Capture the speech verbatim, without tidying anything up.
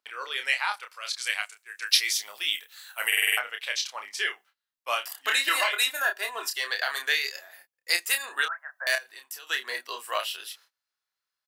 early, and they have to press because they have to. They're, they're chasing a lead. I mean, kind of a catch twenty-two. But but even right. but even that Penguins game, I mean, they it didn't really get bad until they made those rushes.